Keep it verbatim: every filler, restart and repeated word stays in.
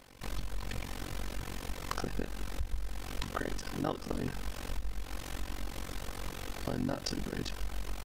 Clip it. Create another plane. Apply that to the grid.